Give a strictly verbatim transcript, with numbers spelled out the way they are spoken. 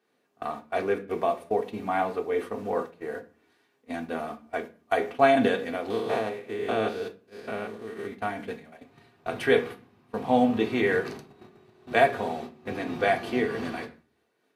Uh, I live about fourteen miles away from work here, and uh, I I planned it in a little uh, uh, three times anyway, a trip from home to here, back home, and then back here, and then I